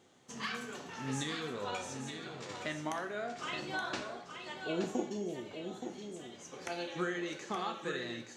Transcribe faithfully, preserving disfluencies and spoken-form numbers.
Noodles. Noodles. And Marta? I know. I know. Ooh. Ooh. Pretty confident.